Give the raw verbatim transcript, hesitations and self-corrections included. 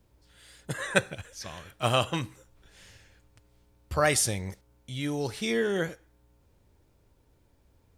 Solid. Um, pricing. You will hear